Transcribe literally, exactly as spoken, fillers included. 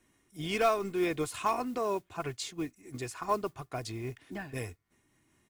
이 라운드에도 사 언더파를 치고 이제 사 언더파까지 네. 네.